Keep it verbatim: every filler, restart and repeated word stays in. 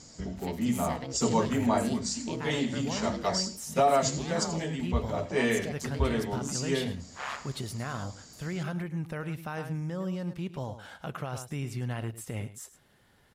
Bucovina, să vorbim mai mult, sigur că e vin și acasă. Dar aș putea spune, din păcate, după Revoluție, which is now three hundred thirty-five million people across these United States.